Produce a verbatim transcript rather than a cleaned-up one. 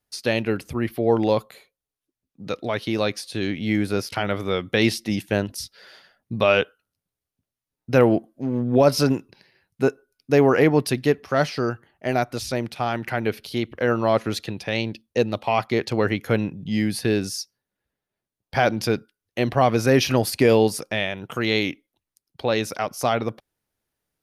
standard three four look that like he likes to use as kind of the base defense, but there wasn't that they were able to get pressure and at the same time kind of keep Aaron Rodgers contained in the pocket to where he couldn't use his patented improvisational skills and create plays outside of the